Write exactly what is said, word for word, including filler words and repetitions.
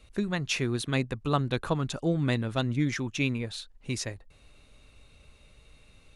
Fu Manchu has made the blunder common to all men of unusual genius, he said.